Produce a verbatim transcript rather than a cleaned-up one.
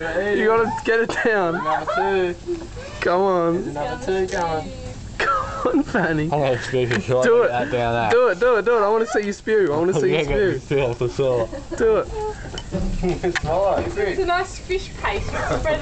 You gotta get it down. Number two. Come on. There's another two coming. Come on, Fanny. I'm gonna spew for sure. Do it. That down there. Do it, do it, do it. I want to see you spew. I want to see you spew. Spew for sure. Do it. It's, it's a nice fish paste.